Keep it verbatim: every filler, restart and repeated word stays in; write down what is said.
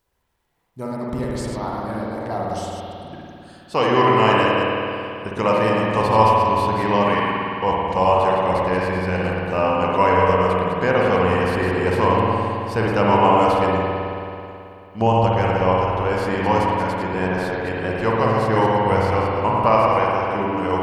Ne on niin pienissä määrin edelleen käytössä. Se on juuri näin, että, että kyllä siinä tuossa haastattelussakin Lori ottaa ansiokkaasti esiin sen, että me kaivataan myöskin persoonia esiin, ja se on se, mitä me ollaan myöskin monta kertaa otettu esiin loistakästi edessäkin, että jokaisessa joukkueessa on pääsarjat,